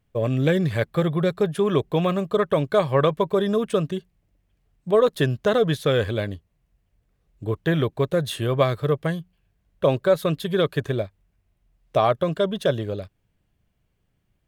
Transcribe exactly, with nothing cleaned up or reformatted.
Online ହ୍ୟାକରଗୁଡ଼ାକ ଯୋଉ ଲୋକମାନଙ୍କର ଟଙ୍କା ହଡ଼ପ କରିନଉଚନ୍ତି, ବଡ଼ ଚିନ୍ତାର ବିଷୟ ହେଲାଣି । ଗୋଟେ ଲୋକ ତା' ଝିଅ ବାହାଘର ପାଇଁ ଟଙ୍କା ସଞ୍ଚିକି ରଖିଥିଲା, ତା' ଟଙ୍କା ବି ଚାଲିଗଲା ।